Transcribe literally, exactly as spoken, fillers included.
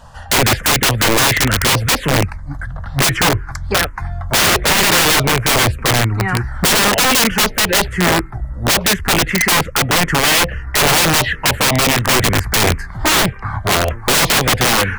to the state of the nation across this one. Me too. Yeah. I, I have nothing else planned with yeah. you. But I'm only interested as to what these politicians are going to wear and how much of our money is going to be spent. Why? Well, we'll talk about it.